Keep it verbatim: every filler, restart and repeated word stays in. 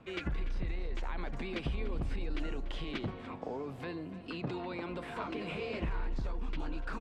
Big picture is, I might be a hero to your little kid, or a villain. Either way, I'm the fucking head honcho. Money